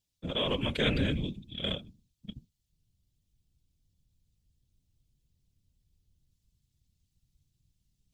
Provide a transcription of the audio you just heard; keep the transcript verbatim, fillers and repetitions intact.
أقرب مكان ال-